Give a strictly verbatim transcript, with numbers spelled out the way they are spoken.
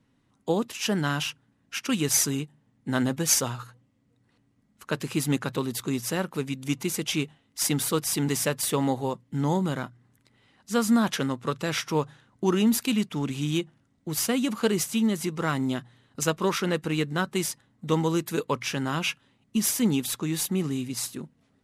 «Отче наш, що єси на небесах». В катехизмі Католицької церкви від дві тисячі сімсот сімдесят сьомого номера зазначено про те, що у римській літургії усе євхаристійне зібрання запрошене приєднатись до молитви «Отче наш» із синівською сміливістю.